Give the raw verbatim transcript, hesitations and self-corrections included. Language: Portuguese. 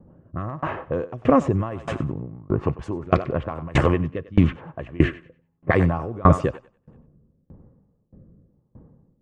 A França é mais, são pessoas lá que estão mais reivindicativas, às vezes caem na arrogância.